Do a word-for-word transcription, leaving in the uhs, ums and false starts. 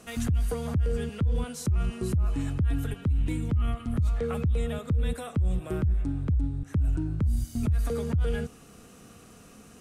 I tryna throw hands with no one sons. Bag full of big, big round. I'm being a good maker, oh my. Might fuck around and